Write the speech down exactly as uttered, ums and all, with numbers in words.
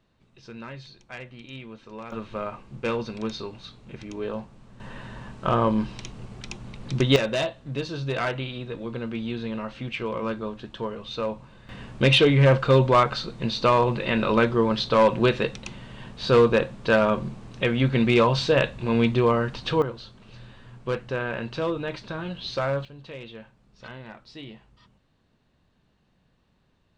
it's a nice I D E with a lot of uh, bells and whistles, if you will. Um, but yeah, that this is the I D E that we're going to be using in our future Allegro tutorials. So make sure you have CodeBlocks installed and Allegro installed with it, so that um, you can be all set when we do our tutorials. But uh, until the next time, Syophantasia signing out. See ya.